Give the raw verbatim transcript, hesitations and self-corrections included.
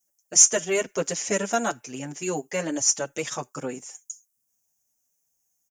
Ystyrir bod y ffurf anadlu yn ddiogel yn ystod beichogrwydd.